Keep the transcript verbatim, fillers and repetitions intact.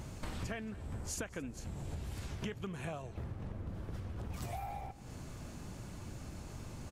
Ten seconds. Give them hell.